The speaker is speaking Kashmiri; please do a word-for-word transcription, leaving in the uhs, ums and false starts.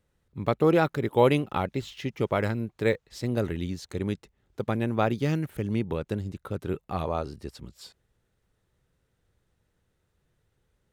بطور اکھ ریکارڈنگ آرٹسٹ چھِ چوپڑاہن ترٛےٚ سنگل ریلیز کٔرمٕتۍ تہٕ پننٮ۪ن واریٛاہَن فلمی بٲتن ہٕنٛدِ خٲطرٕ آواز دِژمٕژ۔